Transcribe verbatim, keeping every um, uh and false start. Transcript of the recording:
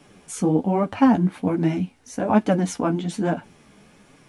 saw or a pen for me. So I've done this one just as a